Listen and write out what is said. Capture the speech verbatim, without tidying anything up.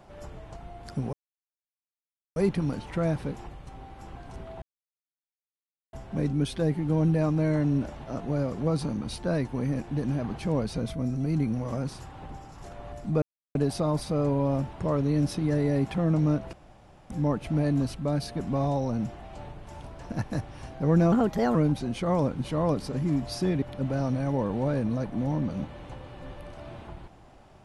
Way too much traffic. Made the mistake of going down there, and uh, well, it wasn't a mistake. We had, didn't have a choice. That's when the meeting was. But, but it's also uh, part of the N C double A tournament, March Madness basketball, and there were no hotel rooms in Charlotte. And Charlotte's a huge city, about an hour away in Lake Norman.